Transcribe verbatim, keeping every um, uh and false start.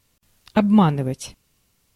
обманывать